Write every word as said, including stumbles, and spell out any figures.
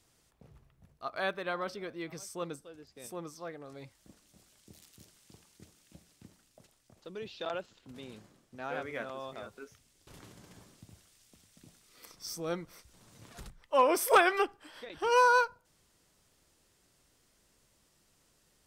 Uh, Anthony, I'm rushing with you because Slim is Slim is fucking with me. Somebody shot at me. Now yeah, I have we got no this, we got this. Slim. Oh, Slim! Okay.